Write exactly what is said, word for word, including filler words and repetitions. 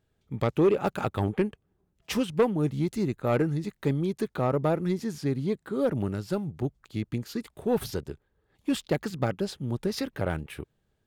بطور اکھ اکاؤنٹنٹ، چھس بہٕ مالیٲتی ریکارڈن ہنٛز کمی تہٕ کارٕبارن ہنٛز ذریعہٕ غیر منظم بُک کیپنگ سۭتۍ خوفزدہ، یس ٹیکس برنس متٲثر کران چھ۔